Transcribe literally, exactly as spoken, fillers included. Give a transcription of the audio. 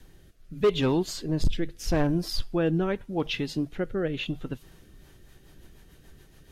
Vigils, in a strict sense, were night watches in preparation for the